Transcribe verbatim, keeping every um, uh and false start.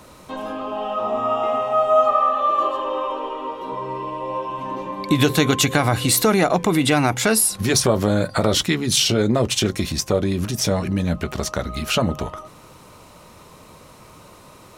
I do tego ciekawa historia opowiedziana przez Wiesławę Araszkiewicz, nauczycielkę historii w Liceum imienia Piotra Skargi w Szamotułach.